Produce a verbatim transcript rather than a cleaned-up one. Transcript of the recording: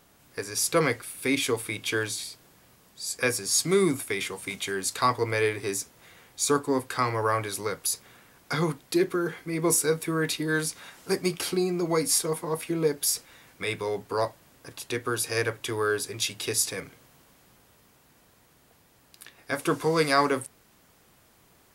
as his stomach facial features, as his smooth facial features complemented his circle of cum around his lips. "Oh, Dipper," Mabel said through her tears, "let me clean the white stuff off your lips." Mabel brought Dipper's head up to hers, and she kissed him. After pulling out of